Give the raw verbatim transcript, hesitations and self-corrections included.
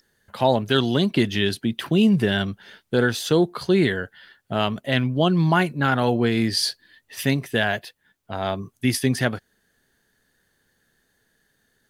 call them, they're linkages between them that are so clear. Um, and one might not always think that um, these things have a